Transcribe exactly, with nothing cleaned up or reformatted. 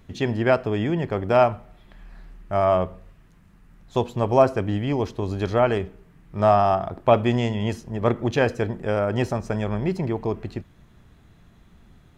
чем девятого июня, когда, собственно, власть объявила, что задержали на, по обвинению в участии в несанкционированном митинге около пяти.